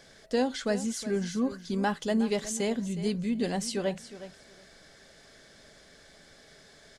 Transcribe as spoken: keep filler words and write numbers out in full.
Les acteurs choisissent le jour qui marque l'anniversaire du début de l'insurrection.